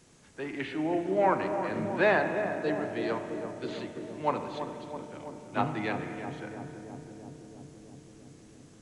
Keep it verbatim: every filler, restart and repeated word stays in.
They issue a warning, and then they reveal the secret, one of the secrets of the film, not the ending, you said.